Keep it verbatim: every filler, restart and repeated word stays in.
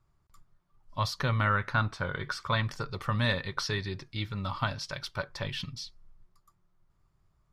Oscar Mericanto exclaimed that the premiere exceeded even the highest expectations.